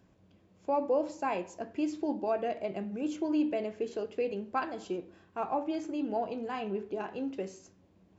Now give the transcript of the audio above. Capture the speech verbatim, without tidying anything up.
for both sides a peaceful border and a mutually beneficial trading partnership are obviously more in line with their interests